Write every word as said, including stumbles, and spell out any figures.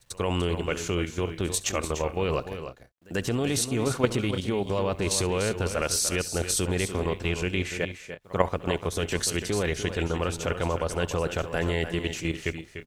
скромную небольшую юрту из черного войлока. Дотянулись и выхватили ее угловатый силуэт из рассветных сумерек внутри жилища. Крохотный кусочек светила решительным росчерком обозначил очертания девичьей фигуры.